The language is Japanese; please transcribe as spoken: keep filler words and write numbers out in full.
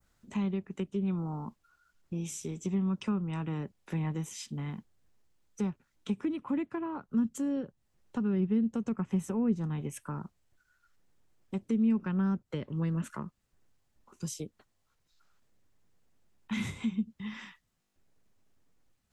体力的にもいいし、自分も興味ある分野ですしね。じゃあ逆にこれから夏多分イベントとかフェス多いじゃないですか。やってみようかなって思いますか、今年？